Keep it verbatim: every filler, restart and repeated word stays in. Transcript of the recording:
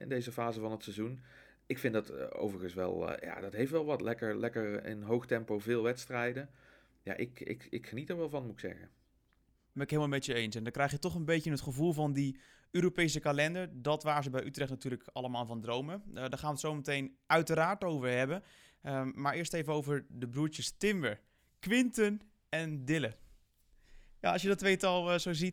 in deze fase van het seizoen. Ik vind dat uh, overigens wel, uh, ja, dat heeft wel wat. Lekker, lekker in hoog tempo, veel wedstrijden. Ja, ik, ik, ik geniet er wel van, moet ik zeggen. Ben ik helemaal met je eens. En dan krijg je toch een beetje het gevoel van die Europese kalender. Dat waar ze bij Utrecht natuurlijk allemaal van dromen. Uh, daar gaan we het zo meteen uiteraard over hebben. Uh, maar eerst even over de broertjes Timber. Quinten en Dylan. Ja, als je dat tweetal uh, zo ziet,